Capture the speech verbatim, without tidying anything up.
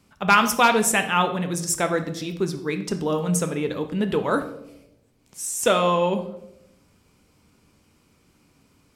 A bomb squad was sent out when it was discovered the Jeep was rigged to blow when somebody had opened the door. So